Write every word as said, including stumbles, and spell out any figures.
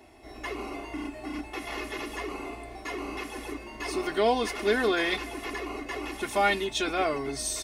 So the goal is clearly to find each of those.